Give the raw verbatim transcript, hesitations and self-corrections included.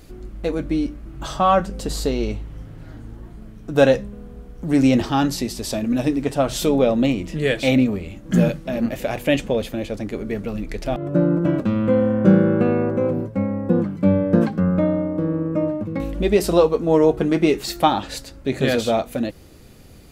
it would be hard to say that it really enhances the sound. I mean, I think the guitar's so well made yes. anyway that um, if it had French polish finish, I think it would be a brilliant guitar. Maybe it's a little bit more open, maybe it's fast because yes. of that finish.